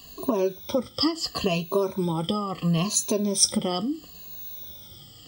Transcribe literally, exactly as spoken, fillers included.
Wel, pwrpas creu gormod o ornest yn y sgrym.